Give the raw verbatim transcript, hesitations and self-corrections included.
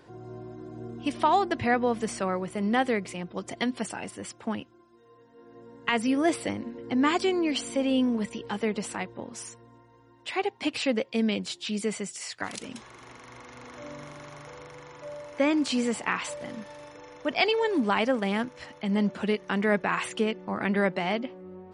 He followed the parable of the sower with another example to emphasize this point. As you listen, imagine you're sitting with the other disciples. Try to picture the image Jesus is describing. Then Jesus asked them, "Would anyone light a lamp and then put it under a basket or under a bed?